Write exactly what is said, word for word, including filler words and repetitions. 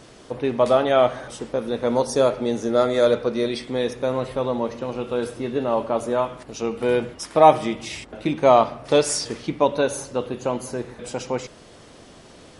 Po tych badaniach, przy pewnych emocjach między nami, ale podjęliśmy z pełną świadomością, że to jest jedyna okazja, żeby sprawdzić kilka tez, hipotez dotyczących przeszłości.